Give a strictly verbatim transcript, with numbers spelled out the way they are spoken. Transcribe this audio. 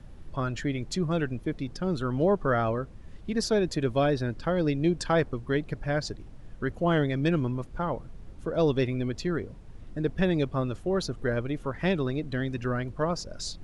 Upon treating two hundred fifty tons or more per hour, he decided to devise an entirely new type of great capacity, requiring a minimum of power for elevating the material, and depending upon the force of gravity for handling it during the drying process.